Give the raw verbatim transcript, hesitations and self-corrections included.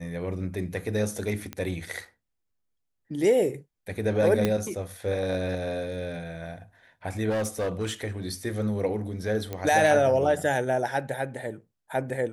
يعني برضه انت انت كده يا اسطى جاي في التاريخ. ليه؟ انت كده بقى جاي قول يا لي. اسطى في آه، هتلاقي بقى يا اسطى بوشكاش ودي ستيفن وراؤول جونزاليز لا وهتلاقي لا لا حد والله سهل، لا لا، حد حد حلو، حد